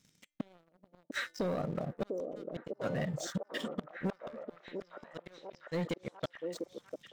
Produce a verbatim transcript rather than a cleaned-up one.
そうなんだ。そうなんだね。